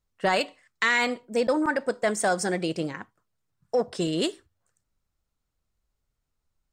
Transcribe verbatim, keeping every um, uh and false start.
right? And they don't want to put themselves on a dating app. Okay.